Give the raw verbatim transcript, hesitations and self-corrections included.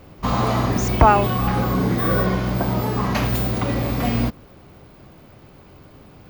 спал